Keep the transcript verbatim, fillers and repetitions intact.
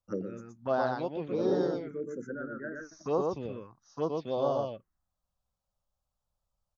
يعني موقف ايه؟ صدفة طلع بجد. صدفة صدفة اه.